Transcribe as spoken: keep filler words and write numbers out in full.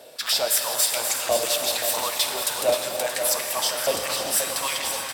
Du scheiß Ausland, hab ich mich gefreut, hier unter deinem Bett, als ob ich schon fällt, ich muss ein Tod.